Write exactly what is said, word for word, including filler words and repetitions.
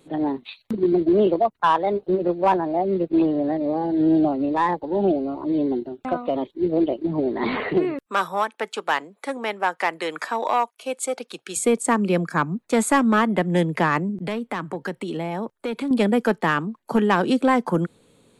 นั่นน่ะมันมีก็บ่ปลาแล้วมีทุกวันแล้วมีมือแล้วว่ามีหน่อยมีล้าก็บ่ฮู้เนาะอันนี้มันต้องก็แก่น่ะมีคนได้บ่ฮู้นะมาฮอดปัจจุบันถึงแม้นว่าการเดินเข้าออกเขตเศรษฐกิจพิเศษสามเหลี่ยมขำจะสามารถดำเนินการได้ตามปกติแล้วแต่ถึงยังได้ก็ตามคนลาวอีกหลายคน